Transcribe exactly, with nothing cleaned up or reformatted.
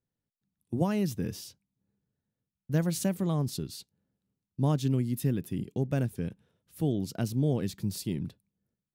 Why is this? There are several answers. Marginal utility or benefit falls as more is consumed.